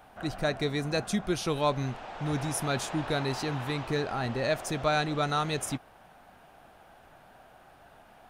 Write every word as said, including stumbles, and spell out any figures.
Möglichkeit gewesen, der typische Robben. Nur diesmal schlug er nicht im Winkel ein. Der F C Bayern übernahm jetzt die